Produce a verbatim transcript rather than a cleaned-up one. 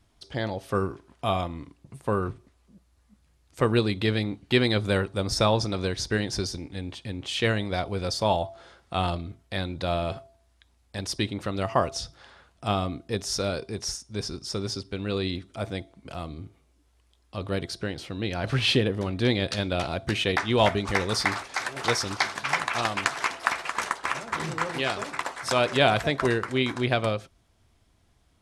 panel for um, for for really giving giving of their themselves and of their experiences and, and, and sharing that with us all, um, and uh, and speaking from their hearts. Um, it's uh, it's this is so this has been really, I think, um, a great experience for me. I appreciate everyone doing it, and uh, I appreciate you all being here to listen. Listen. Um, yeah. So uh, yeah, I think we're we we have a